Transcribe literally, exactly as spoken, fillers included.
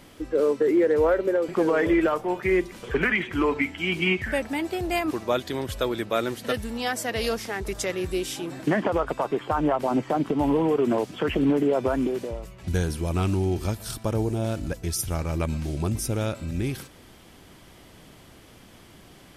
ये रिवार्ड मिला उसको कबायली इलाकों के सैलरीज लोग कीगी बैडमिंटन दे फुटबॉल टीम مشته والیبال مشته دنیا سره یو شانتي چلی دی شي نن سبا که پاکستان یا افغانستان کې موږ ورونو سوشل میډیا باندې د ځوانانو غږ خبرونه ل اسرار علم مومن سره نیخ